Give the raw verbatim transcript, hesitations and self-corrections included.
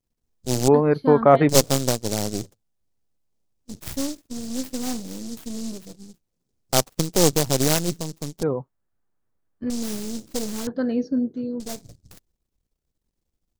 वो मेरे को अच्छा काफी पसंद है फिलहाल। अच्छा मैंने सुना नहीं, मैंने सुनेंगे जरूर। आप सुनते हो क्या, हरियाणवी सॉन्ग सुनते हो? नहीं फिलहाल तो नहीं सुनती हूँ बट